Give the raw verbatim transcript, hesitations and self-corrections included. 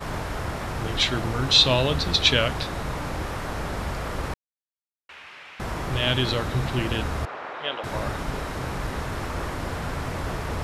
Make sure merge solids is checked. And that is our completed handlebar.